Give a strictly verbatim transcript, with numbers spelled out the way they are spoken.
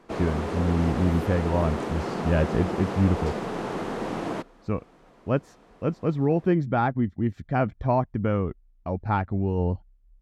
doing in the Winnipeg launch. It's, yeah, it's, it's it's beautiful. So let's let's let's roll things back. We've we've kind of talked about alpaca wool